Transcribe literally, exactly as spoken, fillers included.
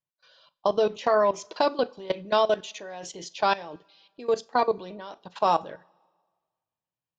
Although Charles publicly acknowledged her as his child, he was probably not the father.